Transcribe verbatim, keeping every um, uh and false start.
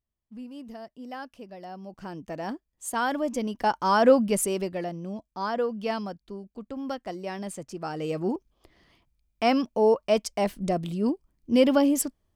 ವಿವಿಧ ಇಲಾಖೆಗಳ ಮುಖಾಂತರ ಸಾರ್ವಜನಿಕ ಆರೋಗ್ಯ ಸೇವೆಗಳನ್ನು ಆರೋಗ್ಯ ಮತ್ತು ಕುಟುಂಬ ಕಲ್ಯಾಣ ಸಚಿವಾಲಯವು, ಎಂಒಎಚ್ಎಫ್‌ಡಬ್ಲ್ಯೂ, ನಿರ್ವಹಿಸುತ್ತಿದೆ.